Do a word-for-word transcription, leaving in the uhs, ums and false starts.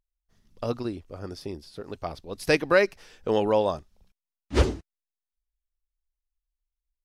ugly behind the scenes. Certainly possible. Let's take a break, and we'll roll on.